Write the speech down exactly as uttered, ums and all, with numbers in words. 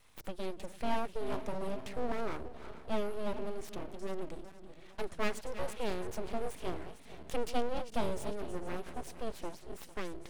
began to fail, he had delayed too long ere he administered the remedy, and thrusting his hands into his hair, continued gazing at the lifeless features of his friend